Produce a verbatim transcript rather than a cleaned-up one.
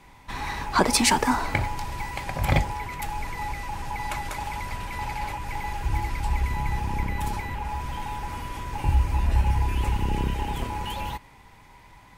好的，请稍等。